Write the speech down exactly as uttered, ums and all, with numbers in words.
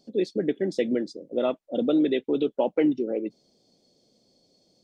तो इसमें different segments हैं। अगर आप अर्बन में देखो तो टॉप एंड जो है